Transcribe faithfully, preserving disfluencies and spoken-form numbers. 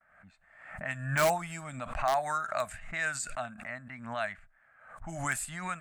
and know you in the power of his unending life, who with you in